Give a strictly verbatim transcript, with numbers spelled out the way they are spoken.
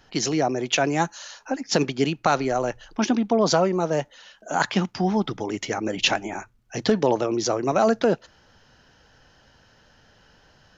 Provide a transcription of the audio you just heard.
zlí Američania. A nechcem byť rýpavý, ale možno by bolo zaujímavé, akého pôvodu boli tí Američania. Aj to by bolo veľmi zaujímavé, ale to je